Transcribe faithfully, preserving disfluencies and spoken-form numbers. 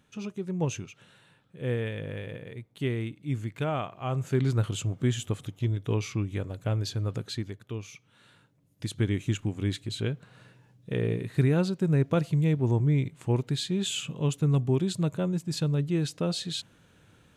όσο και δημόσιους. Ε, και ειδικά αν θέλεις να χρησιμοποιήσεις το αυτοκίνητό σου για να κάνεις ένα ταξίδι εκτός της περιοχής που βρίσκεσαι, ε, χρειάζεται να υπάρχει μια υποδομή φόρτισης ώστε να μπορείς να κάνεις τις αναγκαίες στάσεις